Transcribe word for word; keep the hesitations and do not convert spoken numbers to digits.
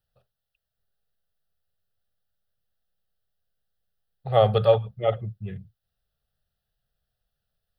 हाँ बताओ क्या कुछ है।